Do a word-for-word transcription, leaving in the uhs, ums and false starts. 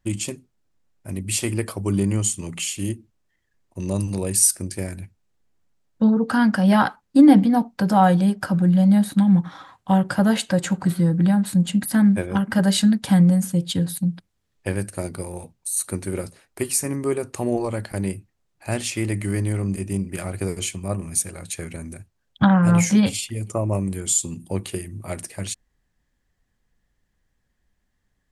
için hani bir şekilde kabulleniyorsun o kişiyi. Ondan dolayı sıkıntı yani. Doğru kanka ya, yine bir noktada aileyi kabulleniyorsun ama arkadaş da çok üzüyor biliyor musun? Çünkü sen Evet. arkadaşını kendin seçiyorsun. Evet kanka, o sıkıntı biraz. Peki senin böyle tam olarak hani her şeyle güveniyorum dediğin bir arkadaşın var mı mesela çevrende? Hani Aa, şu bir kişiye tamam diyorsun, okeyim artık her